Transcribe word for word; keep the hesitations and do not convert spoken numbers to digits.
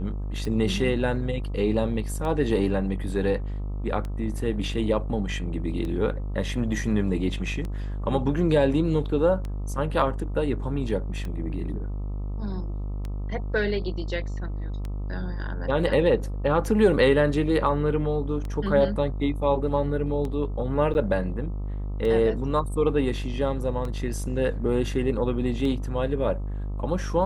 işte neşelenmek, eğlenmek, sadece eğlenmek üzere bir aktivite, bir şey yapmamışım gibi geliyor. Yani şimdi düşündüğümde geçmişi. Ama bugün geldiğim noktada sanki artık da yapamayacakmışım gibi geliyor. Hmm. Hep böyle gidecek sanıyorsun, değil mi? Evet. Yani evet, e, hatırlıyorum eğlenceli anlarım oldu, çok Hı hı. hayattan keyif aldığım anlarım oldu. Onlar da bendim. E, Evet. bundan sonra da yaşayacağım zaman içerisinde böyle şeylerin olabileceği ihtimali var. Ama şu an